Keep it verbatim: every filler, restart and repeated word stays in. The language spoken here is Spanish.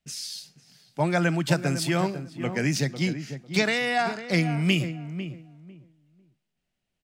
Póngale mucha atención lo que dice aquí. Crea en mí.